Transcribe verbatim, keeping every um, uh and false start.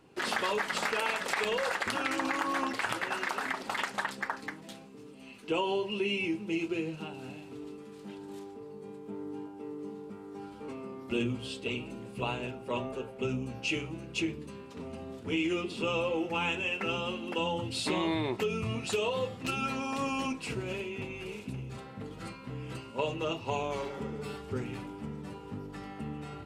Smokestacks go blue. Don't leave me behind. Blue steam flying from the blue choo-choo. Wheels are whining along some mm. blues, oh blue train on the heartbreak.